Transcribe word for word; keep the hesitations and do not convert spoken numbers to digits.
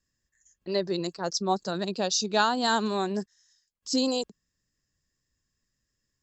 nebija nekāds moto, vienkārši gājām un cīnīt